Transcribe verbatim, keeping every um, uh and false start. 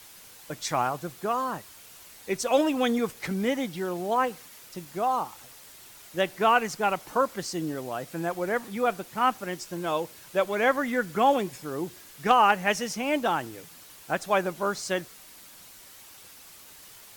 a child of God. It's only when you have committed your life to God that God has got a purpose in your life, and that whatever you have the confidence to know that whatever you're going through, God has his hand on you. That's why the verse said,